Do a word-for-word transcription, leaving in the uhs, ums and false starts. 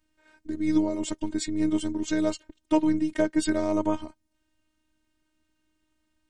Debido a los acontecimientos en Bruselas, todo indica que será a la baja.